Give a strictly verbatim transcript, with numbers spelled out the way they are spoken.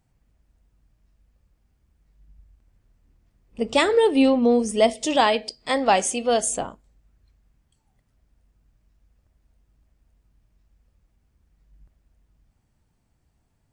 The camera view moves left to right and vice versa.